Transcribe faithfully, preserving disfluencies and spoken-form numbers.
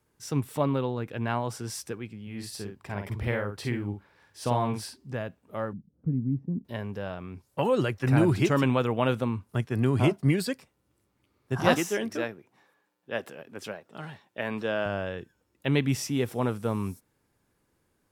some fun little like analysis that we could use to kind of compare two songs that are pretty recent and um, oh, like the new hit, determine whether one of them like the new huh? hit music. That yes, they're into? Exactly. That's uh, that's right. All right, and uh, and maybe see if one of them